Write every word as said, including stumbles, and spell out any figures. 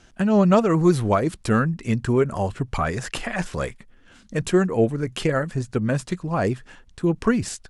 I know another whose wife turned into an ultra-pious Catholic and turned over the care of his domestic life to a priest.